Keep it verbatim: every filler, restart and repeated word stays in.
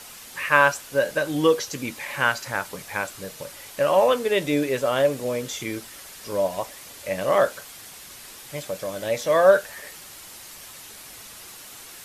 past the, that looks to be past halfway, past midpoint. And all I'm going to do is I am going to draw an arc. Okay, so I draw a nice arc.